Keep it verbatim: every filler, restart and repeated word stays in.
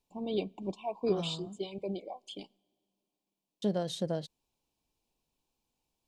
他们也不太会有时嗯，间跟你聊天。是的，是的。